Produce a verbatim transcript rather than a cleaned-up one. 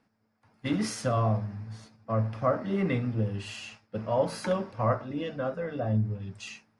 These songs are partly in English but also partly in another language.